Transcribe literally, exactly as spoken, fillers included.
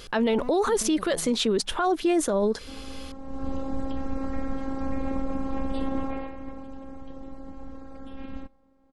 I've known all her secrets since she was twelve years old.